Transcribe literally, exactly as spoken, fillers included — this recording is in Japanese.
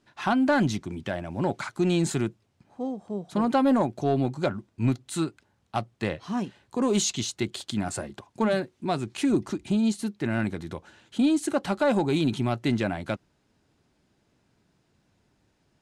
判断軸みたいなものを確認する。ほうほうほう。そのための項目がむっつあって、はい、これを意識して聞きなさいと。これまずきゅう品質ってのは何かというと、品質が高い方がいいに決まってんじゃないか。